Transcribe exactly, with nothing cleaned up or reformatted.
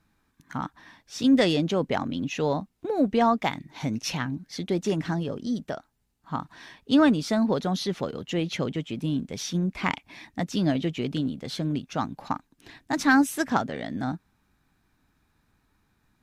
好，新的研究表明说，目标感很强是对健康有益的。好，因为你生活中是否有追求，就决定你的心态，那进而就决定你的生理状况。那常常思考的人呢，